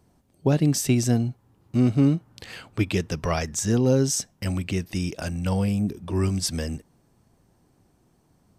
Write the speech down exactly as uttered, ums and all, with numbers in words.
Wedding season. Mm-hmm. We get the bridezillas and we get the annoying groomsmen.